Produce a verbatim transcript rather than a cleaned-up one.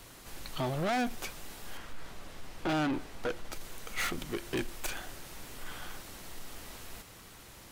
Alright, and that should be it.